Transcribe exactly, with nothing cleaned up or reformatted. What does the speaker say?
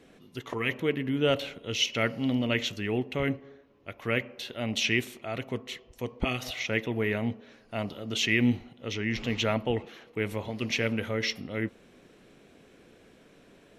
The correct way to do that is starting in the likes of the Old Town, a correct and safe, adequate footpath, cycleway in, and the same, as I used an example, we have a one hundred seventy house now